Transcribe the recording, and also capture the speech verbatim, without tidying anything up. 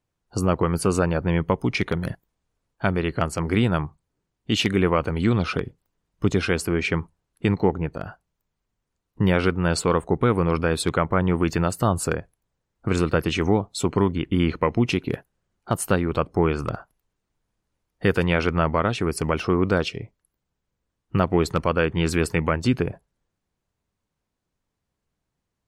знакомиться с занятными попутчиками, американцем Грином и щеголеватым юношей, путешествующим инкогнито. Неожиданная ссора в купе вынуждает всю компанию выйти на станции, в результате чего супруги и их попутчики отстают от поезда. Это неожиданно оборачивается большой удачей. На поезд нападают неизвестные бандиты,